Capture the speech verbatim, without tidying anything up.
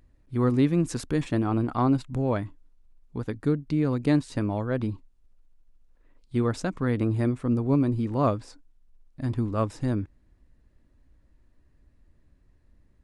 You are leaving suspicion on an honest boy, with a good deal against him already. You are separating him from the woman he loves, and who loves him.